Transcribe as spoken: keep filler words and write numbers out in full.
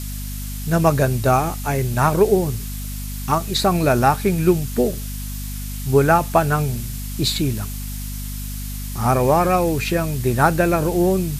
na maganda ay naroon ang isang lalaking lumpong mula pa ng isilang. Araw-araw siyang dinadala roon